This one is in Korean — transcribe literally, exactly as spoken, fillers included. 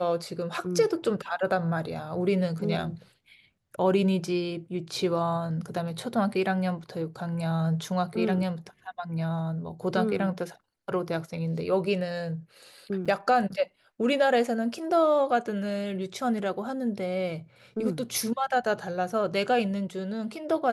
어, 지금 음, 학제도 좀 다르단 말이야. 우리는 그냥 음, 어린이집, 유치원, 그다음에 초등학교 일 학년부터 육 학년, 중학교 음, 일 학년부터 삼 학년, 뭐 고등학교 음, 일 학년부터 바로 대학생인데 여기는 음, 약간 이제 우리나라에서는 킨더가든을 유치원이라고 하는데 이것도 음, 주마다 다 달라서 내가 있는 주는